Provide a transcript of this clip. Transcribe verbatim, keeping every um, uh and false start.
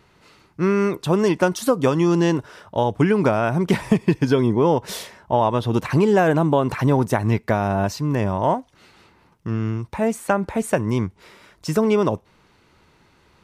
음, 저는 일단 추석 연휴는, 어, 볼륨과 함께 할 예정이고요. 어, 아마 저도 당일날은 한번 다녀오지 않을까 싶네요. 음, 팔삼팔사님. 지성님은 어,